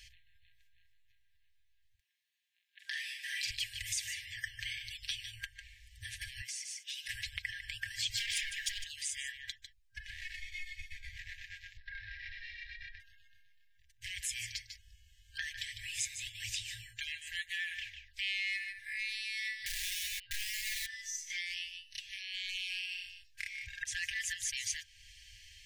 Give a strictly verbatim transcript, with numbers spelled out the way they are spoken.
Sarcasm, Susan.